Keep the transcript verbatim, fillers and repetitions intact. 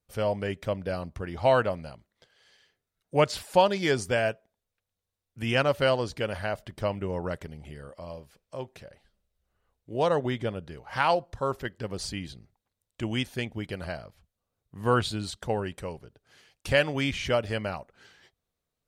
F L may come down pretty hard on them. What's funny is that the N F L is going to have to come to a reckoning here of, okay, what are we going to do? How perfect of a season do we think we can have versus Corey COVID? Can we shut him out?